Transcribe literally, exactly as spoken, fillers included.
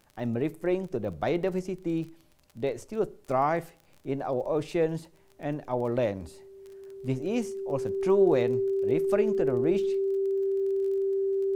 I'm referring to the biodiversity that still thrives in our oceans and our lands. This is also true when referring to the rich